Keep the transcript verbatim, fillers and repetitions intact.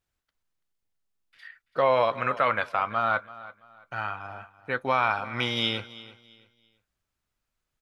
ก็มนุษย์เราเนี่ยสามารถอ่าเรียกว่ามี